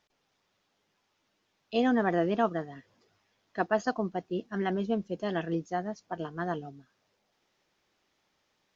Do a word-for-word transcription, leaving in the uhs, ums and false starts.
Era una verdadera obra d'art, capaç de competir amb la més ben feta de les realitzades per la mà de l'home.